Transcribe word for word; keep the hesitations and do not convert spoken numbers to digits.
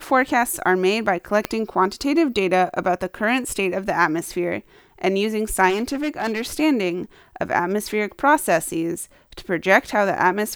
Forecasts are made by collecting quantitative data about the current state of the atmosphere and using scientific understanding of atmospheric processes to project how the atmosphere